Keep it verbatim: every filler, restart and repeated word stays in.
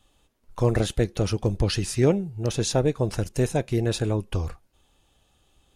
Con respecto a su composición, no se sabe con certeza quién es el autor.